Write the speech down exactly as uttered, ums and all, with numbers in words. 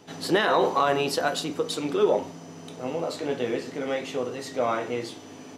So now I need to actually put some glue on, and what that's going to do is it's going to make sure that this guy is